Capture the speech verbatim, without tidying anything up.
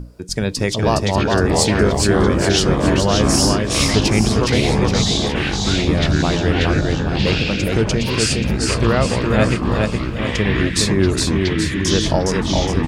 It's going to take a lot longer to go through and actually analyze the changes we're making and the uh, migrate and make a bunch of code changes throughout. And I think, and I think the opportunity to to visit all of it, all of it,